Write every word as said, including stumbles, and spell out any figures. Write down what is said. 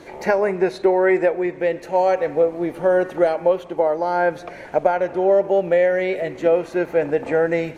telling the story that we've been taught and what we've heard throughout most of our lives about adorable Mary and Joseph and the journey